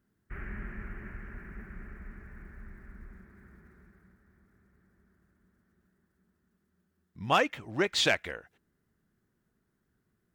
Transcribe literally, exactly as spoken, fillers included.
Mike Ricksecker.